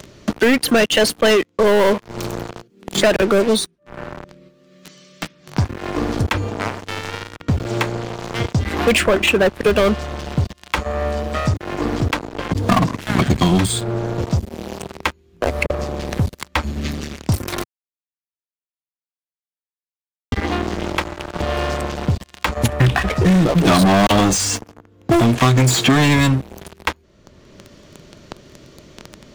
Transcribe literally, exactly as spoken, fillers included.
Boots, my chest plate, or shadow goggles. Which one should I put it on? Goggles. Dumbass. I'm fucking streaming.